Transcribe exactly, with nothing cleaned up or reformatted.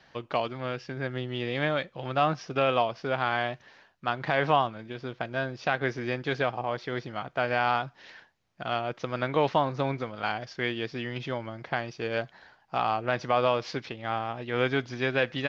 搞这么神神秘秘的，因为我们当时的老师还蛮开放的，就是反正下课时间就是要好好休息嘛，大家呃怎么能够放松怎么来，所以也是允许我们看一些啊、乱七八糟的视频啊，有的就直接在 B